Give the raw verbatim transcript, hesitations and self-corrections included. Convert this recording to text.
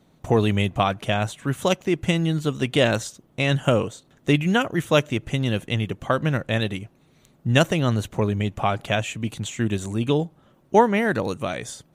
Poorly Made podcasts reflect the opinions of the guest and host. They do not reflect the opinion of any department or entity. Nothing on this Poorly Made podcast should be construed as legal or marital advice.